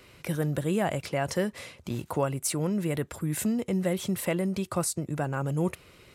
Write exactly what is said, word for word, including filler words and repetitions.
Ministerin Breer erklärte, die Koalition werde prüfen, in welchen Fällen die Kostenübernahme notwendig